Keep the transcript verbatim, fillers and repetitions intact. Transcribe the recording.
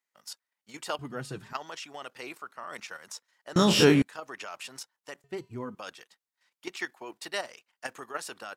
You tell Progressive how much you want to pay for car insurance, and they'll show you coverage options that fit your budget. Get your quote today at progressive dot